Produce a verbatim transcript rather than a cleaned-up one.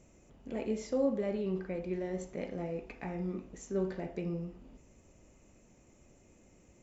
like it's so bloody incredulous that like I'm slow clapping